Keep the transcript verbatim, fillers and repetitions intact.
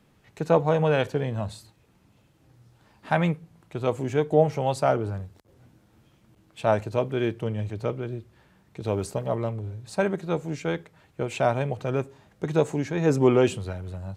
کتاب های ما در اختیار اینهاست. همین کتاب فروش‌های قم شما سر بزنید. شهر کتاب دارید، دنیا کتاب دارید، کتابستان قبلا بوده. سری به کتاب فروش‌های یا شهرهای مختلف به کتاب فروش‌های حزب اللهشون سر بزنید.